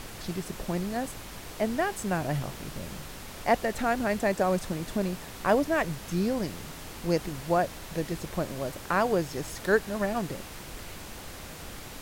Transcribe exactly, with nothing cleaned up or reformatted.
She disappointing us, and that's not a healthy thing. At that time, hindsight's always twenty twenty. I was not dealing with what the disappointment was. I was just skirting around it.